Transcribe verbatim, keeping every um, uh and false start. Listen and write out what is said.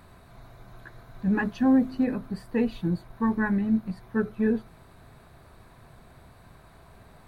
The majority of the station's programming is produced